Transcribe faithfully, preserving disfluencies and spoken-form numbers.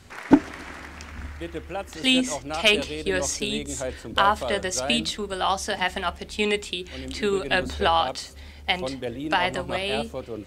Please take your seats. After the speech, we will also have an opportunity to applaud. And by the way,